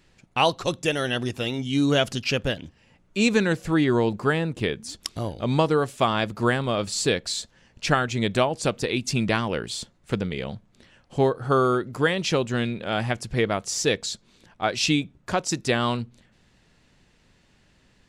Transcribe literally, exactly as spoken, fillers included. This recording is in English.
I'll cook dinner and everything. You have to chip in. Even her three-year-old grandkids. Oh. A mother of five, grandma of six, charging adults up to eighteen dollars for the meal. Her, her grandchildren uh, have to pay about six. Uh, she cuts it down